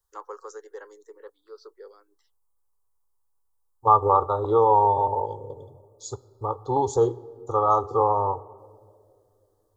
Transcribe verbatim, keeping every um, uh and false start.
no, qualcosa di veramente meraviglioso più avanti. Ma guarda, io... se- ma tu sei tra l'altro